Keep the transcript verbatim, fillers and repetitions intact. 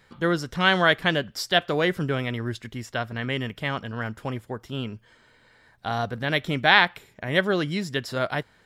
There was a time where I kind of stepped away from doing any Rooster Teeth stuff, and I made an account in around twenty fourteen. Uh, but then I came back, and I never really used it, so I